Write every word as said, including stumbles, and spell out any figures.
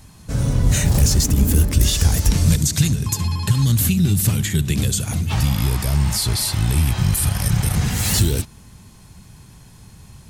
Es ist die Wirklichkeit. Wenn's klingelt, kann man viele falsche Dinge sagen, die ihr ganzes Leben verändern. Zur